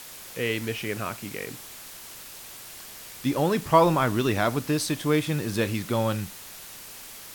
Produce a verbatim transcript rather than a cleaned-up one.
a Michigan hockey game. The only problem I really have with this situation is that he's going